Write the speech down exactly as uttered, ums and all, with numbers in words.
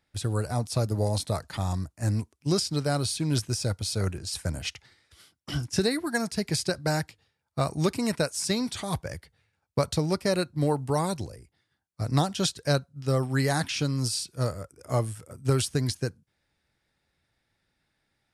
So we're at outside the walls dot com and listen to that as soon as this episode is finished. Today, we're going to take a step back, uh, looking at that same topic, but to look at it more broadly, uh, not just at the reactions uh, of those things that